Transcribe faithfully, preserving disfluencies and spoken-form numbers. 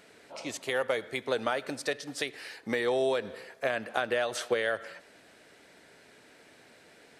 You care about people in my constituency, Mayo and, and, and elsewhere.